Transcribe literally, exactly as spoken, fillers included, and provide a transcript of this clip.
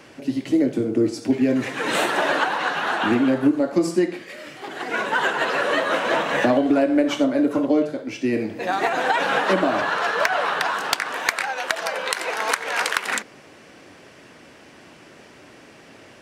Klingeltöne durchzuprobieren. Wegen der guten Akustik. Darum bleiben Menschen am Ende von Rolltreppen stehen. Immer.